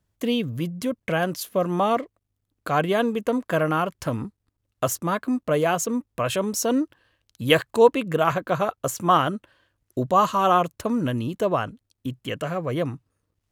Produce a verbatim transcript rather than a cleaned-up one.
त्रि विद्युट्ट्रान्स्फार्मर् कार्यान्वितं करणार्थम् अस्माकं प्रयासं प्रशंसन् यः कोऽपि ग्राहकः अस्मान् उपाहारार्थं न नीतवान् इत्यतः वयं